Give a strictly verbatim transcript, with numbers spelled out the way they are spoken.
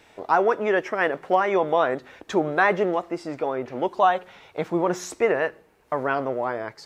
I want you to try and apply your mind to imagine what this is going to look like if we want to spin it around the y-axis.